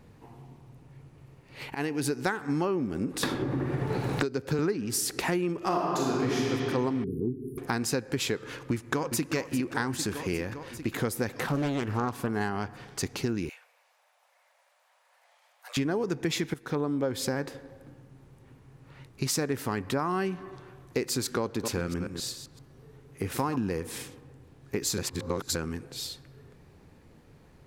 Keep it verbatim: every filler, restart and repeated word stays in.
And it was at that moment that the police came up to the Bishop of Colombo and said, Bishop, we've got to get you out of here because they're coming in half an hour to kill you. Do you know what the Bishop of Colombo said? He said, if I die, it's as God determines. If I live, it's as God determines.